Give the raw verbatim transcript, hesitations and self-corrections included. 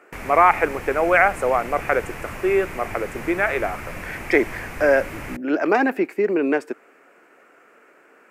مراحل متنوعة، سواء مرحلة التخطيط، مرحلة البناء إلى آخره. جيد. آه، للأمانة في كثير من الناس